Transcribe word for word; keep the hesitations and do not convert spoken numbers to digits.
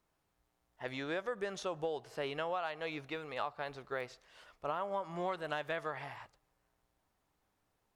Have you ever been so bold to say, you know what, I know you've given me all kinds of grace, but I want more than I've ever had.